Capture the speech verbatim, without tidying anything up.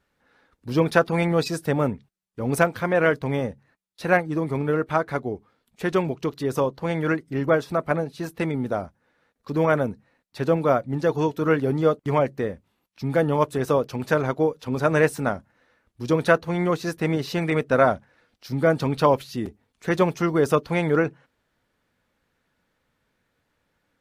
무정차 통행료 시스템은 영상 카메라를 통해 차량 이동 경로를 파악하고 최종 목적지에서 통행료를 일괄 수납하는 시스템입니다. 그동안은 제정과 민자고속도로를 연이어 이용할 때 중간 영업소에서 정차를 하고 정산을 했으나 무정차 통행료 시스템이 시행됨에 따라 중간 정차 없이 최종 출구에서 통행료를